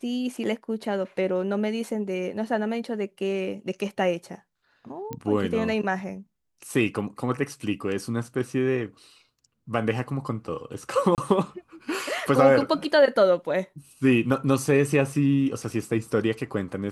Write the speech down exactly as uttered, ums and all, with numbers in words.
Sí, sí la he escuchado, pero no me dicen de, no, o sea, no me han dicho de qué, de qué está hecha. Oh, aquí tiene una Bueno, imagen. sí, ¿cómo, cómo te explico? Es una especie de bandeja como con todo. Es como, pues a Como que un ver, poquito de todo, pues. sí, no, no sé si así, o sea, si esta historia que cuentan